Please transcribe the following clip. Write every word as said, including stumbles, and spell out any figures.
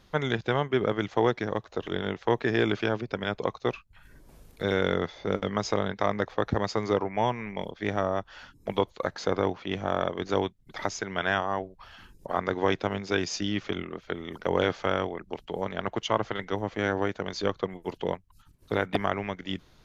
من الاهتمام بيبقى بالفواكه أكتر، لأن الفواكه هي اللي فيها فيتامينات أكتر. آه، فمثلا أنت عندك فاكهة مثلا زي الرمان، م- فيها مضاد أكسدة، وفيها بتزود بتحسن المناعة و... وعندك فيتامين زي سي في ال- في الجوافة والبرتقال. يعني أنا كنتش أعرف إن الجوافة فيها فيتامين سي أكتر من البرتقال، طلعت دي معلومة جديدة.